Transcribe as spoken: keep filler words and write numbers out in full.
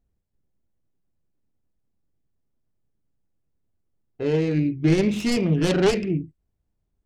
آه، بيمشي من غير رجل.